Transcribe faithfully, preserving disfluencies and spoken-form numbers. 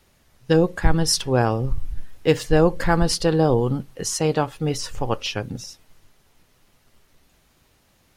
Thou comest well; if thou comest alone, say it of misfortunes.